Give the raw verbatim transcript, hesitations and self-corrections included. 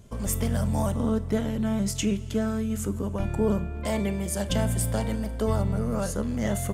I'm still a mod. Out there in the street, girl, you forgot back home. Enemies, I try to study me too, I'm a road. So me, I